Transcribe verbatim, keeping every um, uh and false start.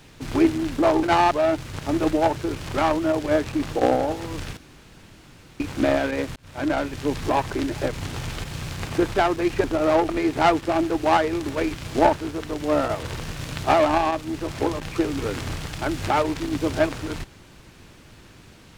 Wind blown arbor, and the waters drown her where she falls. Meet Mary and her little flock in heaven. The salvation of home is out on the wild waste waters of the world. Our arms are full of children and thousands of helpless